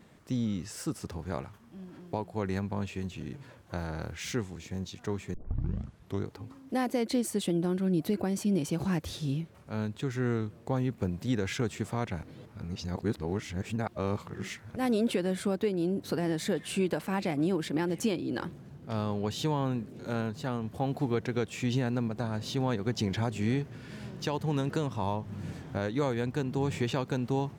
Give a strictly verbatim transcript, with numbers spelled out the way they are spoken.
第四次投票了，包括联邦选举、呃市府选举、州选举都有投。那在这次选举当中，你最关心哪些话题？嗯、呃，就是关于本地的社区发展。你现在回头是现在呃合适。那您觉得说对您所在的社区的发展，你有什么样的建议呢？嗯、呃，我希望，嗯、呃，像彭库克这个区现在那么大，希望有个警察局，交通能更好，呃，幼儿园更多，学校更多。